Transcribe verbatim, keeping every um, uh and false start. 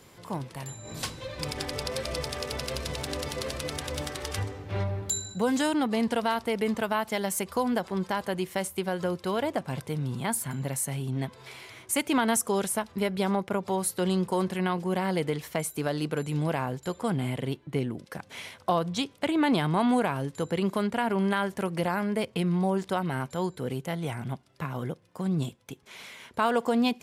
contano. Buongiorno, bentrovate e bentrovati alla seconda puntata di Festival d'autore da parte mia, Sandra Sahin. Settimana scorsa vi abbiamo proposto l'incontro inaugurale del Festival Libro di Muralto con Henry De Luca. Oggi rimaniamo a Muralto per incontrare un altro grande e molto amato autore italiano, Paolo Cognetti. Paolo Cognetti